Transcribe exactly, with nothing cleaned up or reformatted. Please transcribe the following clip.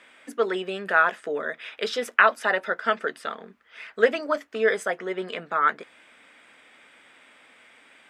believing God for is just outside of her comfort zone. Living with fear is like living in bondage.